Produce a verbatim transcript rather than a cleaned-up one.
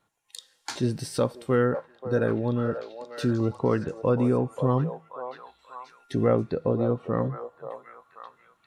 which is the software that I wanted to record the audio from, to route the audio from.